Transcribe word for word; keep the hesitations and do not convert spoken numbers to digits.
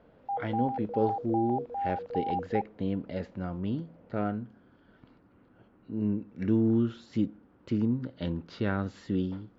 I know people who have the exact name as Naomi Tan, Lu Suitin, and Chia Shi